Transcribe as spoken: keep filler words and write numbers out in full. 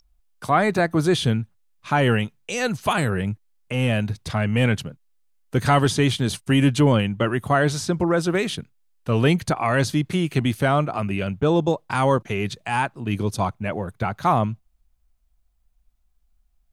client acquisition, hiring and firing, and time management. The conversation is free to join, but requires a simple reservation. The link to R S V P can be found on the Unbillable Hour page at legal talk network dot com.